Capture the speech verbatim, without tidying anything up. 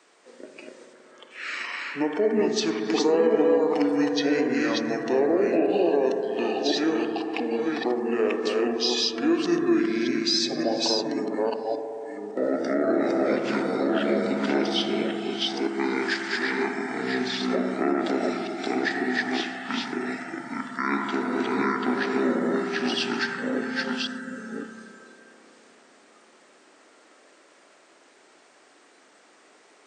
Напомните правила поведения на дорогах для тех, кто управляет велосипедами и самокатами.